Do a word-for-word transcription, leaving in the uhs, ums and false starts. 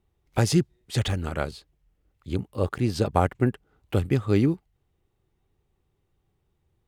پزی سیٹھاہ ناراض۔ یم ٲخری زٕ اپارٹمنٹ تۄہہ مےٚ ہٲوۍوٕ ۔